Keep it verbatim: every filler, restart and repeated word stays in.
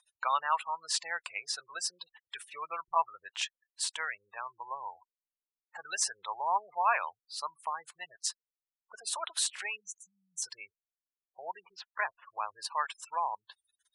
gone out on the staircase and listened to Fyodor Pavlovich stirring down below. Had listened a long while, some five minutes, with a sort of strange intensity, holding his breath while his heart throbbed,